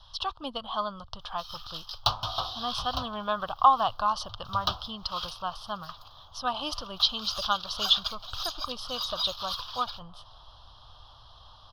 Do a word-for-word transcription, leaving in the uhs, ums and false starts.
It struck me that Helen looked a trifle bleak, and I suddenly remembered all that gossip that Marty Keene told us last summer, so I hastily changed the conversation to a perfectly safe subject like orphans.